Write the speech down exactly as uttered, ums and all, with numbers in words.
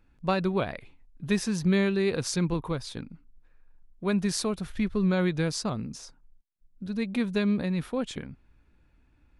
By the way, this is merely a simple question. When these sort of people marry their sons, do they give them any fortune?